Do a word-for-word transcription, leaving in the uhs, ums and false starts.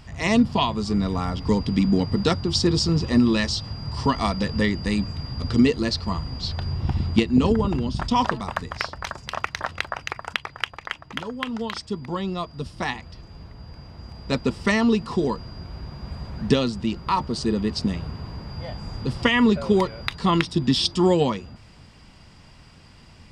and fathers in their lives grow up to be more productive citizens and less, uh, they, they commit less crimes. Yet no one wants to talk about this. No one wants to bring up the fact that the family court does the opposite of its name. Yes. The family court comes to destroy